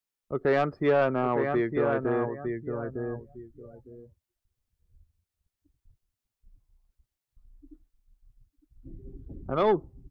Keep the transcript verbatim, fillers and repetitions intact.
Okay, anti-air now okay, would be a good idea. Would be a good idea. And oh,